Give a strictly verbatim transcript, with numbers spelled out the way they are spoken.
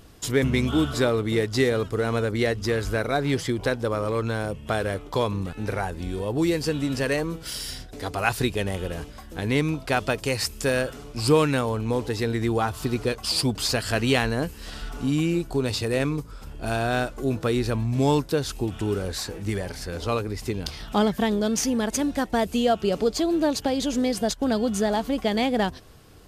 Benvinguts al Viatger, el programa de viatges de Ràdio Ciutat de Badalona per a Com Ràdio. Avui ens endinsarem cap a l'Àfrica Negra. Anem cap a aquesta zona on molta gent li diu Àfrica subsahariana i coneixerem Uh, un país amb moltes cultures diverses. Hola, Cristina. Hola, Frank. Doncs sí, marxem cap a Etiòpia, potser un dels països més desconeguts de l'Àfrica Negra.